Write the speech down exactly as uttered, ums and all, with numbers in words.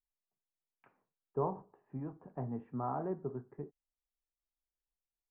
Dort führt eine schmale Brücke